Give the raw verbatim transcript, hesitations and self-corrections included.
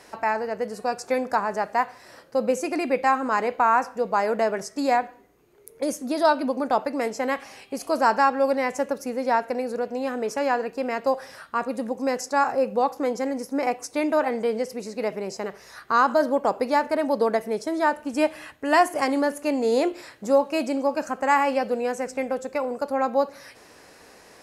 पैदा हो जाते हैं जिसको एक्सटेंट कहा जाता है। तो बेसिकली बेटा हमारे पास जो बायोडाइवर्सिटी है, इस ये जो आपकी बुक में टॉपिक मेंशन है इसको ज़्यादा आप लोगों ने ऐसा तफसील से याद करने की ज़रूरत नहीं है। हमेशा याद रखिए, मैं तो आपकी जो बुक में एक्स्ट्रा एक बॉक्स मेंशन है जिसमें एक्सटेंट और एंडेंजर्ड स्पीशीज़ की डेफिनेशन है, आप बस वो टॉपिक याद करें, वो दो डेफिनेशन याद कीजिए, प्लस एनिमल्स के नेम जो कि जिनको के ख़तरा है या दुनिया से एक्सटेंट हो चुके हैं उनका थोड़ा बहुत